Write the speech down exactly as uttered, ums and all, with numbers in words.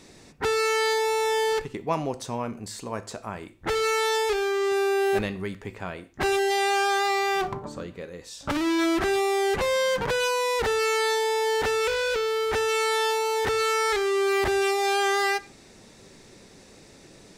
Pick it one more time and slide to eight. And then re-pick eight. So you get this.